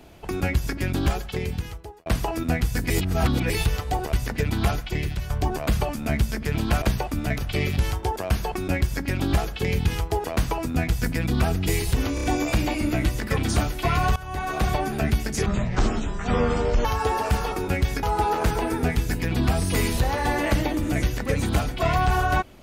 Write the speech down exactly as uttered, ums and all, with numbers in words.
Nice to get lucky. Nice to get lucky. Nice to get lucky. Nice to get lucky. Nice to get lucky. Nice to get lucky. Nice to get lucky. Nice to get lucky.